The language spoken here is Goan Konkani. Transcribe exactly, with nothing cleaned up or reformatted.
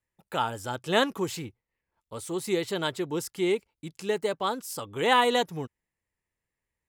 काळजांतल्यान खोशी, असोसिएशनाचे बसकेक इतल्या तेंपान सगळे आयल्यात म्हूण.